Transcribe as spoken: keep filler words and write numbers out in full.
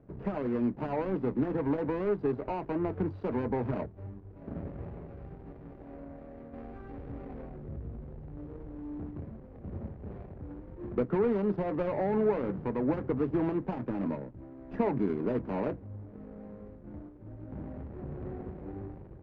Carrying powers of native laborers is often a considerable help. The Koreans have their own word for the work of the human pack animal. Chogi, they call it.